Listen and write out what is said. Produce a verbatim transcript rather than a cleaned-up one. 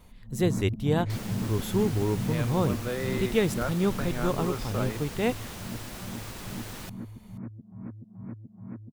যে যেতিয়া প্ৰচুৰ বৰষুণ হয় তেতিয়া স্থানীয় খাদ্য আৰু পানীৰ সৈতে